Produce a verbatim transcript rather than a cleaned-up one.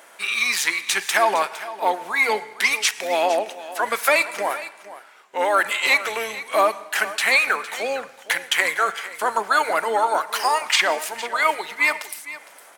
Easy to tell a, a real beach ball from a fake one, or an igloo uh, container, cold container from a real one, or a conch shell from a real one. You'd be able